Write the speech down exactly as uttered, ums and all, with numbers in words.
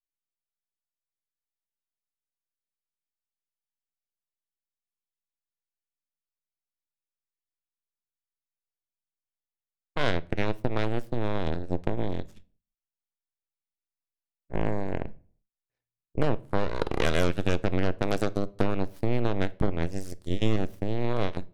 Ah, criança mais assim, ah, exatamente. Hum, não, pô, ela hoje já tá, já tá mais adultona assim, né? Mas, pô, mais esguia, assim, ó.